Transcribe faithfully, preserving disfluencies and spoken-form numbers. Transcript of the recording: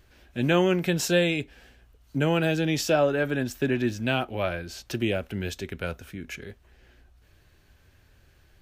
And no one can say, no one has any solid evidence that it is not wise to be optimistic about the future.